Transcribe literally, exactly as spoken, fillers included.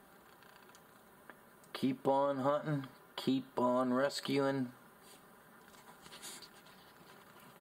Keep on hunting, keep on rescuing.